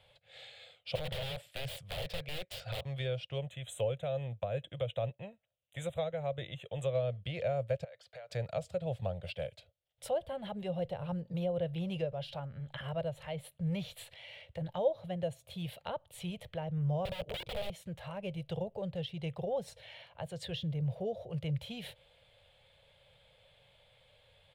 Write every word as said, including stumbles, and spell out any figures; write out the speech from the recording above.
Schauen wir drauf, wie es weitergeht. Haben wir Sturmtief Soltan bald überstanden? Diese Frage habe ich unserer B R-Wetterexpertin Astrid Hofmann gestellt. Soltan haben wir heute Abend mehr oder weniger überstanden, aber das heißt nichts. Denn auch wenn das Tief abzieht, bleiben morgen und die nächsten Tage die Druckunterschiede groß, also zwischen dem Hoch und dem Tief.